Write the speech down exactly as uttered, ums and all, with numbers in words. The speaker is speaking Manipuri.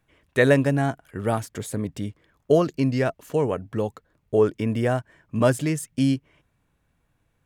Telangana Rashtra samiti, all India forward block, all India Majlis E